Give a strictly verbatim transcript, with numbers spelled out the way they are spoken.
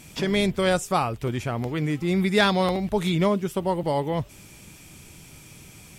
cemento e asfalto, diciamo, quindi ti invidiamo un pochino, giusto poco poco.